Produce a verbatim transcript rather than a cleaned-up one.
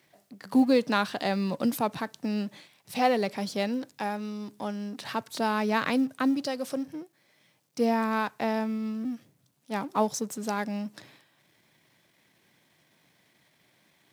gegoogelt nach ähm, unverpackten Pferdeleckerchen ähm, und habe da ja einen Anbieter gefunden, der ähm, ja auch sozusagen